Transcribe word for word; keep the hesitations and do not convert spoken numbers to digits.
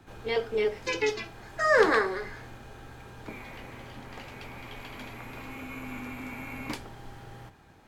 Look, look. Ah.